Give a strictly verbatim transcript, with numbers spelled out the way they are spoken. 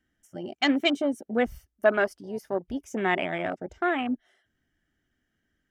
And the finches with the most useful beaks in that area over time